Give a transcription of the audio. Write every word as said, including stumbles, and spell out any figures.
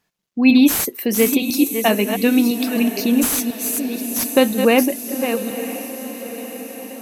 Willis faisait équipe avec Dominique Wilkins, Spud Webb,